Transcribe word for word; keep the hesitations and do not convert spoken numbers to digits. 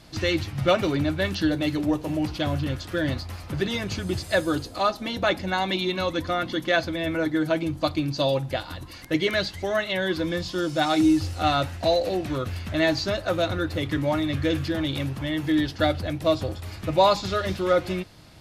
Stage bundling adventure that make it worth the most challenging experience. If any attributes ever, it's us, made by Konami, you know, the Contra cast of Metal Gear hugging fucking solid god. The game has foreign areas and minister values uh, all over, and has scent of an Undertaker wanting a good journey in with many various traps and puzzles. The bosses are interrupting